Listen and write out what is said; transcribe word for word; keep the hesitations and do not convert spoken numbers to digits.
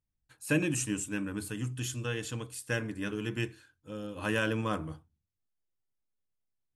Sen ne düşünüyorsun Emre? Mesela yurt dışında yaşamak ister miydin? Ya da öyle bir e, hayalin var mı?